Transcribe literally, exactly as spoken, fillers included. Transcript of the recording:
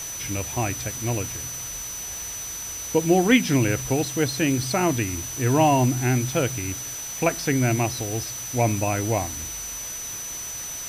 of high technology. But more regionally, of course, we're seeing Saudi, Iran and Turkey flexing their muscles one by one.